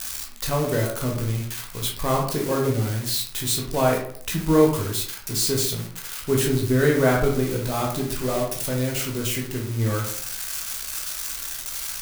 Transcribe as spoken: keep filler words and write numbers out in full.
telegraph company was promptly organized to supply to brokers the system, which was very rapidly adopted throughout the financial district of New York.